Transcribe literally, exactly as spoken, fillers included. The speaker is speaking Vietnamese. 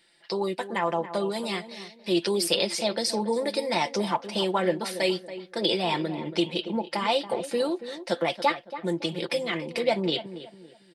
Tôi bắt đầu đầu tư á nha, thì tôi sẽ theo cái xu hướng đó chính là tôi học theo Warren Buffett. Có nghĩa là mình tìm hiểu một cái cổ phiếu thật là chắc, mình tìm hiểu cái ngành, cái doanh nghiệp